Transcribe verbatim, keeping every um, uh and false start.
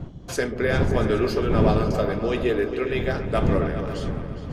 Se emplean cuando el uso de una balanza de muelle electrónica da problemas.